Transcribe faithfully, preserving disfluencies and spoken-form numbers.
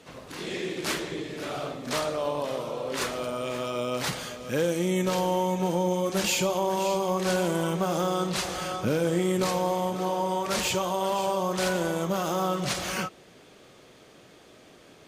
ای نام و نشان من، ای نام و نشان من.